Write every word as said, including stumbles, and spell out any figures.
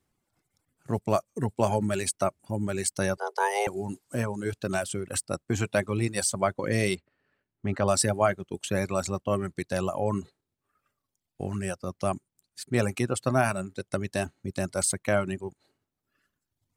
rupla, ruplahommelista hommelista ja tätä E U:n, E U:n yhtenäisyydestä, että pysytäänkö linjassa vaiko ei, minkälaisia vaikutuksia erilaisilla toimenpiteillä on. on ja tota, siis mielenkiintoista nähdä nyt, että miten, miten tässä käy. Niin kuin